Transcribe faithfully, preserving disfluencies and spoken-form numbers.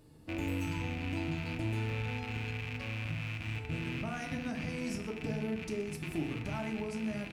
Mind in the haze of the better days before the body wasn't at